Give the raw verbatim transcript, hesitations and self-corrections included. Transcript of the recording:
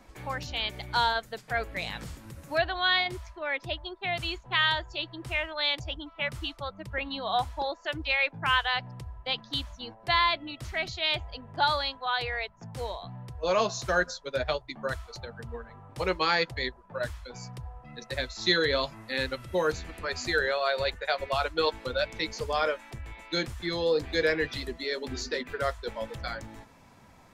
portion of the program. We're the ones who are taking care of these cows, taking care of the land, taking care of people to bring you a wholesome dairy product that keeps you fed, nutritious, and going while you're at school. Well, it all starts with a healthy breakfast every morning. One of my favorite breakfasts is to have cereal, and of course with my cereal I like to have a lot of milk with it. It takes a lot of good fuel and good energy to be able to stay productive all the time.